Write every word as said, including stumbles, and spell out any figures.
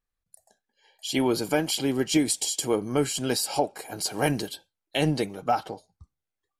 She was eventually reduced to a motionless hulk and surrendered, ending the battle.